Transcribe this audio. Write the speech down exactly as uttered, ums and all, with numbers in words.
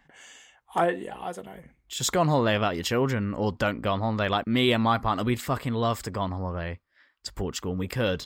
I yeah, I don't know. Just go on holiday without your children, or don't go on holiday. Like me and my partner, we'd fucking love to go on holiday to Portugal, and we could.